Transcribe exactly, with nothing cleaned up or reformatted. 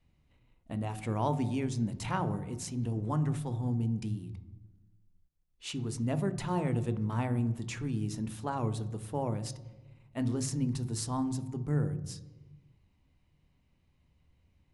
And after all the years in the tower, it seemed a wonderful home indeed. She was never tired of admiring the trees and flowers of the forest and listening to the songs of the birds.